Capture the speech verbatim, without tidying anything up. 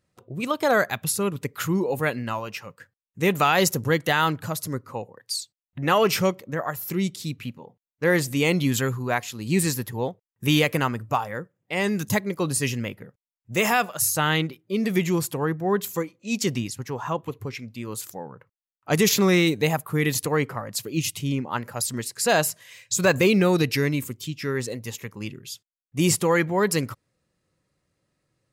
We look at our episode with the crew over at Knowledge Hook. They advise to break down customer cohorts. At Knowledge Hook, there are three key people. There is the end user who actually uses the tool, the economic buyer, and the technical decision maker. They have assigned individual storyboards for each of these, which will help with pushing deals forward. Additionally, they have created story cards for each team on customer success so that they know the journey for teachers and district leaders. These storyboards and